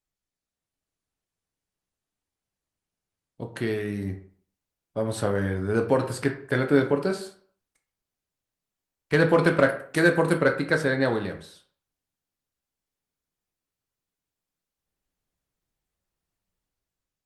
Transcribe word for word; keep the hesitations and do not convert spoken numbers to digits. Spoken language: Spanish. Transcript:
Ok, vamos a ver, de deportes, ¿qué te late de deportes? ¿Qué deporte, prac- qué deporte practica Serena Williams?